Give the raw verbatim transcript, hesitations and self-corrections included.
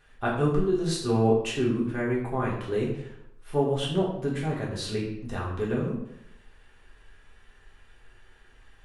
I opened the door too very quietly, for was not the dragon asleep down below?